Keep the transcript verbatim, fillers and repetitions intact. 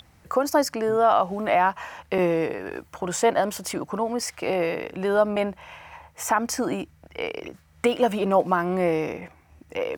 kunstnerisk leder, og hun er øh, producent, administrativ, økonomisk øh, leder, men samtidig øh, deler vi enormt mange øh,